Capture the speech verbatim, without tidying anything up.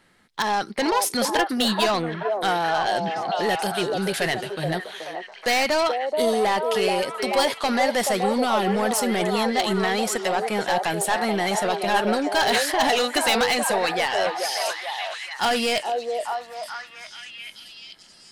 Uh, tenemos nosotros millón uh, platos di- diferentes, pues, ¿no? Pero la que tú puedes comer desayuno, almuerzo y merienda y nadie se te va a, que- a cansar ni nadie se va a quejar nunca, es algo que se llama encebollada. Oye,